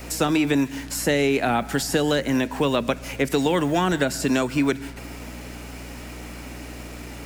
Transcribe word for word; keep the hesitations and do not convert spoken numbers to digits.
Some even say uh, Priscilla and Aquila, but if the Lord wanted us to know, he would